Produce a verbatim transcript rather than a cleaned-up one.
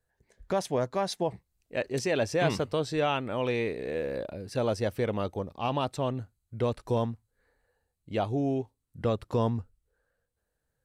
kasvo ja kasvo. Ja, ja siellä seassa hmm. tosiaan oli sellaisia firmoja kuin Amazon piste com, Yahoo piste com,